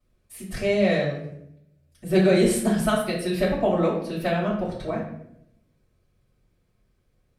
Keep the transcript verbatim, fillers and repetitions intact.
c'est très euh, égoïste dans le sens que tu le fais pas pour l'autre, tu le fais vraiment pour toi.